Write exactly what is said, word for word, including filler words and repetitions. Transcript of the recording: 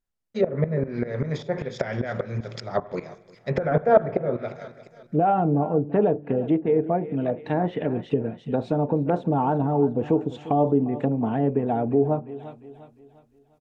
غير من ال... من الشكل بتاع اللعبه اللي انت بتلعبه يعني. انت لعبتها قبل كده ولا لا؟ لا، ما قلت لك جي تي اي خمسة ما لعبتهاش قبل كده، بس انا كنت بسمع عنها وبشوف اصحابي اللي كانوا معايا بيلعبوها.